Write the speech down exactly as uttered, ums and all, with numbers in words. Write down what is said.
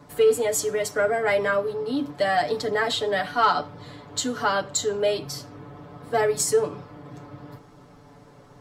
facing a serious problem right now. We need the international hub to help to meet very soon.